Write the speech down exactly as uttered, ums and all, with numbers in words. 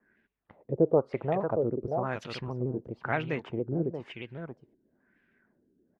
Это тот сигнал, Это который посылается в смолу каждый очередной ратификатор.